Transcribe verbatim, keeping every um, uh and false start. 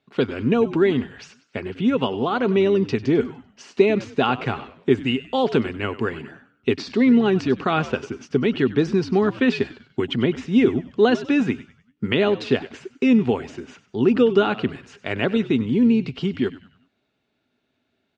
for the no-brainers. And if you have a lot of mailing to do, Stamps dot com is the ultimate no-brainer. It streamlines your processes to make your business more efficient, which makes you less busy. Mail checks, invoices, legal documents, and everything you need to keep your